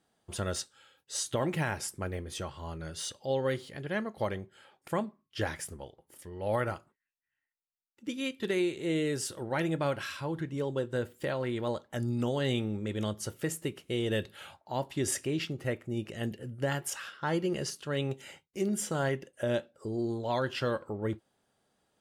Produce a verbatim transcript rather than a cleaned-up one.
Jonas Stormcast. My name is Johannes Ulrich and today I'm recording from Jacksonville, Florida. The debate today is writing about how to deal with the fairly, well, annoying, maybe not sophisticated obfuscation technique, and that's hiding a string inside a larger report.